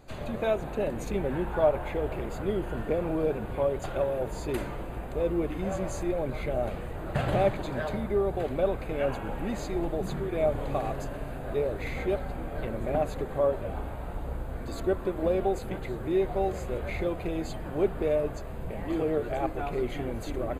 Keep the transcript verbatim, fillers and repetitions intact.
twenty ten SEMA New Product Showcase, new from Benwood and Parts L L C. Benwood Easy Seal and Shine. Packaged in two durable metal cans with resealable screw-down tops. They are shipped in a master carton. Descriptive labels feature vehicles that showcase wood beds and clear application instructions.